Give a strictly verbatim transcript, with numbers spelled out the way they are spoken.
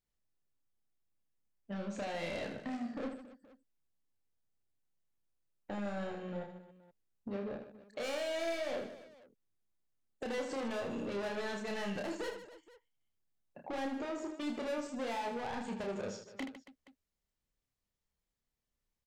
Vamos a ver. Ah, no. Yo creo- ¡Eh! tres uno, igual me vas ganando. ¿Cuántos litros de agua? Así todos dos.